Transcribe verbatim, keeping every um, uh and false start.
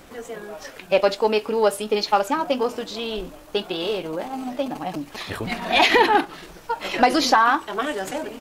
É, pode comer cru, assim, tem gente que fala assim, ah, tem gosto de tempero. É, não tem não, é ruim. É ruim. É. Mas o chá... É amargo,